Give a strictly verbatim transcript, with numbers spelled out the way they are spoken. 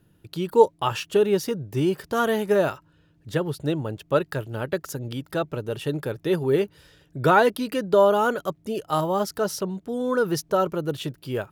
लड़की को आश्चर्य से देखता रह गया जब उसने मंच पर कर्नाटक संगीत का प्रदर्शन करते हुए गायकी के दौरान अपनी आवाज़ का संपूर्ण विस्तार प्रदर्शित किया।